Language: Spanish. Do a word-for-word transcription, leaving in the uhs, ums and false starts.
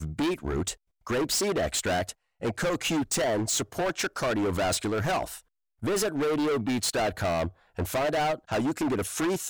beetroot, grapeseed extract, and C O Q ten support your cardiovascular health. Visit radio beats dot com and find out how you can get a free